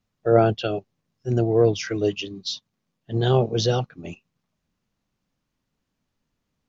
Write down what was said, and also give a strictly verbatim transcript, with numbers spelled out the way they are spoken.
Esperanto than the world's religions, and now it was alchemy.